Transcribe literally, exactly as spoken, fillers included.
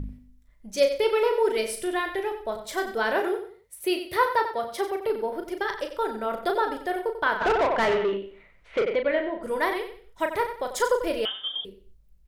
ଯେତେବେଳେ ମୁଁ ରେଷ୍ଟୁରାଣ୍ଟର ପଛ ଦ୍ୱାରରୁ ସିଧା ତା ପଛପଟେ ବହୁଥିବା ଏକ ନର୍ଦ୍ଦମା ଭିତରକୁ ପାଦ ପକାଇଲି, ସେତେବେଳେ ମୁଁ ଘୃଣାରେ ହଠାତ୍ ପଛକୁ ଫେରି ଆସିଲି।